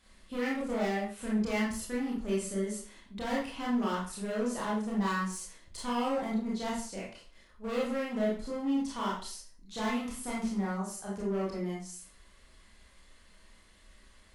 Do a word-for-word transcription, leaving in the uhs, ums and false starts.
Here and there, from damp springy places, dark hemlocks rose out of the mass, tall and majestic, wavering their plumy tops, giant sentinels of the wilderness.